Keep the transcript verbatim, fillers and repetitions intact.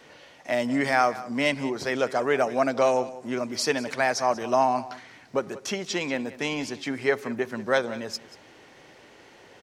And you have men who would say, look, I really don't want to go. You're going to be sitting in the class all day long. But the teaching and the things that you hear from different brethren is